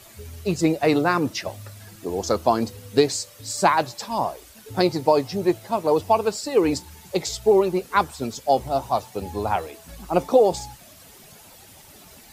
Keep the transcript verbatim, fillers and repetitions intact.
Eating a lamb chop. You'll also find this sad tie, painted by Judith Cudlow as part of a series exploring the absence of her husband, Larry. And of course,